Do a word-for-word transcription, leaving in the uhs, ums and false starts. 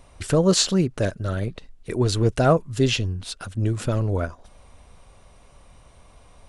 He fell asleep that night. It was without visions of newfound wealth.